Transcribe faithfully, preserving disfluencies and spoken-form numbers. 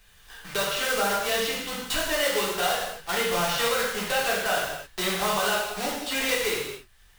दक्षिण भारतीयांशी तुच्छतेने बोलतात आणि भाषेवर टीका करतात तेव्हा मला खूप चिड येते.